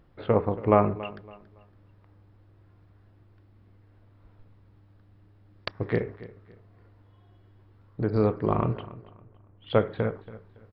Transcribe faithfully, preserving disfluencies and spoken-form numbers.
of a plant. Okay, this is a plant structure.